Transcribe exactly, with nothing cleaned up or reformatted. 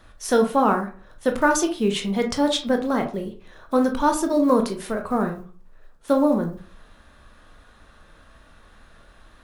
So far, the prosecution had touched but lightly on the possible motive for a crime: the woman.